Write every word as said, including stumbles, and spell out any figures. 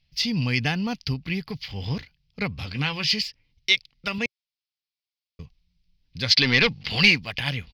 छि मैदानमा थुप्रिएको फोहोर र भग्नावशेष एकदमै जसले मेरो भुँडी बटार्यो।